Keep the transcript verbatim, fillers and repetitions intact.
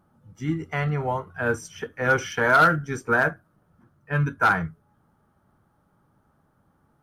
Did anyone else share this lap and time?